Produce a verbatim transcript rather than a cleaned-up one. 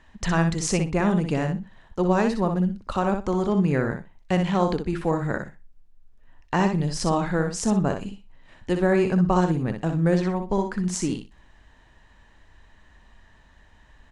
Time to sink down again, the wise woman caught up the little mirror and held it before her. Agnes saw her somebody, the very embodiment of miserable conceit.